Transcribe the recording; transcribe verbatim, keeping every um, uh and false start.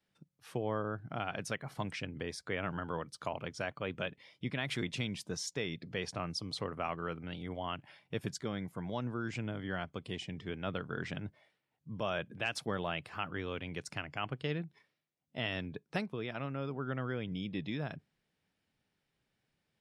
for, uh, it's like a function, basically. I don't remember what it's called exactly, but you can actually change the state based on some sort of algorithm that you want if it's going from one version of your application to another version. But that's where like hot reloading gets kind of complicated. And thankfully, I don't know that we're going to really need to do that.